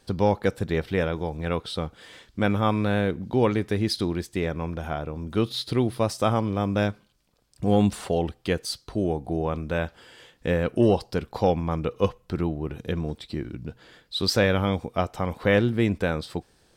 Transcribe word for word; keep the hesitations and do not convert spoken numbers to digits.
tillbaka till det flera gånger också. Men han eh, går lite historiskt igenom det här om Guds trofasta handlande och om folkets pågående eh, återkommande uppror emot Gud. Så säger han att han själv inte ens får